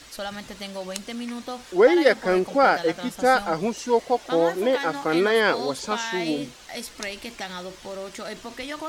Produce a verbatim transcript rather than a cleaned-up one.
Solamente tengo veinte minutos. We ya kankwa ekita ahunsuo koko ne afanan a wasasu spray que están a dos por ocho. El porque yo